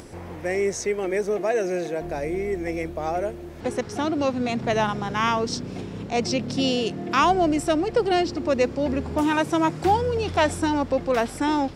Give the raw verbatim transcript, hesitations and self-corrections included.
Bem em cima mesmo, várias vezes já caí, ninguém para. A percepção do movimento Pedala Manaus é de que há uma omissão muito grande do poder público com relação à comunicação à população